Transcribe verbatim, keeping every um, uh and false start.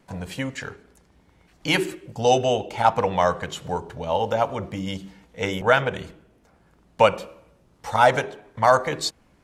in the future. If global capital markets worked well, that would be a remedy. But private markets,